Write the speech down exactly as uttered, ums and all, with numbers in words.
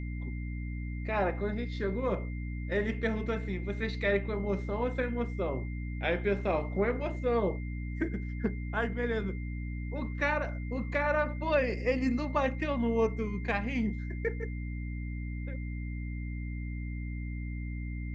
Cara, quando a gente chegou, ele perguntou assim: vocês querem com emoção ou sem emoção? Aí o pessoal, com emoção. Aí, beleza. O cara, o cara foi, ele não bateu no outro carrinho.